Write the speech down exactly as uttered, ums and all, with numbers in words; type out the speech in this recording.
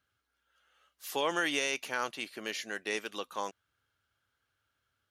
Former Yei County Commissioner David Lecompte